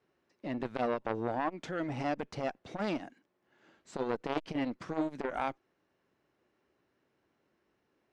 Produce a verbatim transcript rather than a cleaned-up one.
and develop a long-term habitat plan so that they can improve their operations